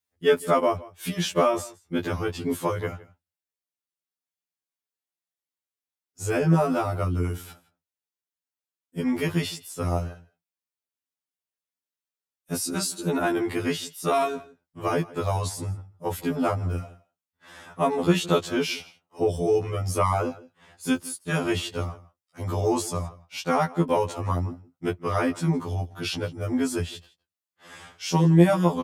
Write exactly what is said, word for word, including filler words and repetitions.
Jetzt aber viel Spaß mit der heutigen Folge. Selma Lagerlöf im Gerichtssaal. Es ist in einem Gerichtssaal weit draußen auf dem Lande. Am Richtertisch, hoch oben im Saal, sitzt der Richter, ein großer, stark gebauter Mann mit breitem, grob geschnittenem Gesicht. Schon mehrere